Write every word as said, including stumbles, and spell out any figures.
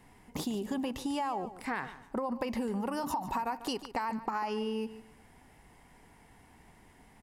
ถี่ขึ้นไปเที่ยวค่ะรวมไปถึงเรื่องของภารกิจการไป